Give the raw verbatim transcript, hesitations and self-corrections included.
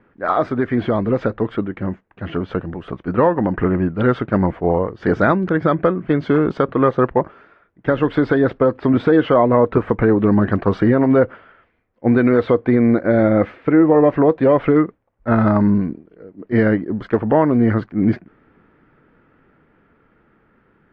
Ja, alltså det finns ju andra sätt också. Du kan kanske söka bostadsbidrag. Om man pluggar vidare så kan man få C S N till exempel. Det finns ju sätt att lösa det på. Kanske också säga Jesper att som du säger så alla har tuffa perioder och man kan ta sig igenom det. Om det nu är så att din eh, fru, var det var förlåt, jag fru um, är, ska få barn och ni, har, ni